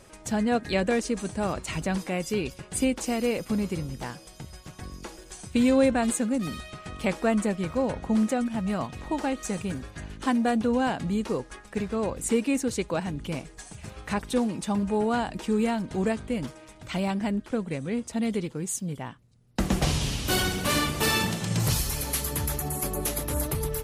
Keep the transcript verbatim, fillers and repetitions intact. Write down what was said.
저녁 여덟 시부터 자정까지 세 차례 보내드립니다. 브이오에이 방송은 객관적이고 공정하며 포괄적인 한반도와 미국 그리고 세계 소식과 함께 각종 정보와 교양, 오락 등 다양한 프로그램을 전해드리고 있습니다.